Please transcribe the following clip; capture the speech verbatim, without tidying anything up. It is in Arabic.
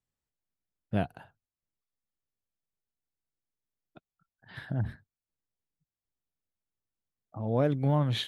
لا. هو الجمعة مش